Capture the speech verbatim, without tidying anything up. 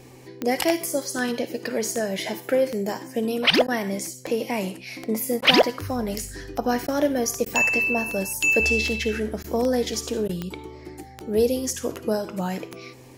Decades of scientific research have proven that phonemic awareness (P A) and synthetic phonics are by far the most effective methods for teaching children of all ages to read. Reading is taught worldwide.